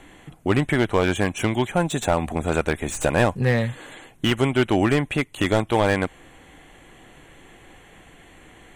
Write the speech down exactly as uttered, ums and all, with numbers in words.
올림픽을 도와주시는 중국 현지 자원봉사자들 계시잖아요. 네. 이분들도 올림픽 기간 동안에는